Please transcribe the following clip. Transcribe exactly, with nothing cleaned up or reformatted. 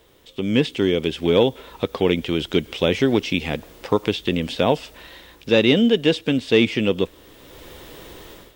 the mystery of his will, according to his good pleasure, which he had purposed in himself, that in the dispensation of the